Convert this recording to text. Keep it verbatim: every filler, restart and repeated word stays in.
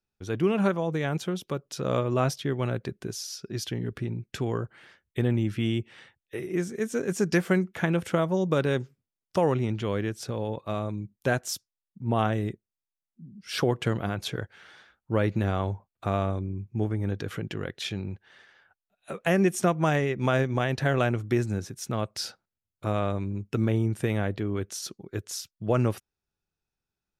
Because I do not have all the answers, but uh, last year when I did this Eastern European tour in an E V, it's, it's, a, it's a different kind of travel, but I thoroughly enjoyed it. So um, that's my short-term answer right now, um, moving in a different direction. And it's not my, my, my entire line of business. It's not um, the main thing I do. It's, it's one of